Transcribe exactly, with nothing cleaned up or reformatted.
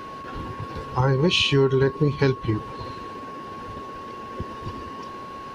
I wish you'd let me help you.